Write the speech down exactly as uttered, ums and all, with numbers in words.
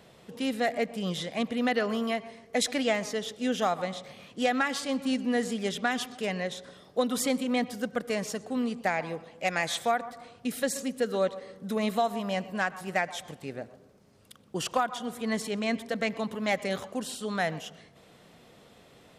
A iniciativa atinge, em primeira linha, as crianças e os jovens e é mais sentido nas ilhas mais pequenas, onde o sentimento de pertença comunitário é mais forte e facilitador do envolvimento na atividade desportiva. Os cortes no financiamento também comprometem recursos humanos